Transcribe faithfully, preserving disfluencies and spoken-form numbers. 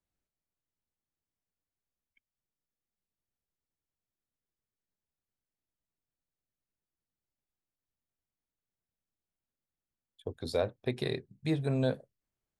Çok güzel. Peki bir gününü